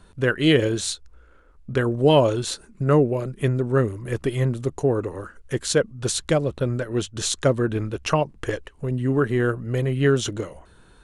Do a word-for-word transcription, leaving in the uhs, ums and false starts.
There is, there was no one in the room at the end of the corridor except the skeleton that was discovered in the chalk pit when you were here many years ago.